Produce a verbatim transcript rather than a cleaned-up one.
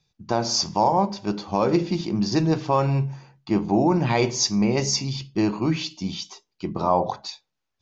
Das Wort wird häufig im Sinne von „gewohnheitsmäßig berüchtigt“ gebraucht.